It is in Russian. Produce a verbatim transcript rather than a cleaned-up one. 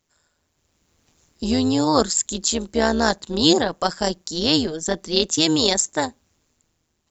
юниорский чемпионат мира по хоккею за третье место